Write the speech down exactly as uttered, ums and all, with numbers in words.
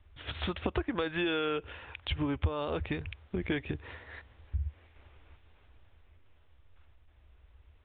C'est toi qui m'a dit euh, tu pourrais pas. Ok, ok, ok.